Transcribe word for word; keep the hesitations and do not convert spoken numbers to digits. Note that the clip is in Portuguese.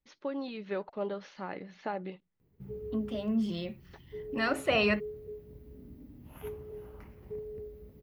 disponível quando eu saio, sabe? Entendi. Não sei, eu